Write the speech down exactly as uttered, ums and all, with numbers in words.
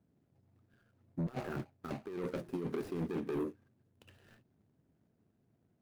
Vaca a Pedro Castillo, presidente del Perú.